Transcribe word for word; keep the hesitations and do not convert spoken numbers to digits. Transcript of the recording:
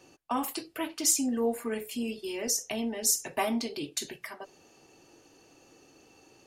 After practicing law for a few years, Amos abandoned it to become a